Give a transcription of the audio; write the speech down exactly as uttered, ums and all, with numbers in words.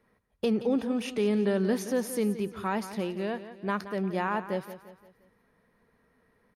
In untenstehender Liste sind die Preisträger nach dem Jahr der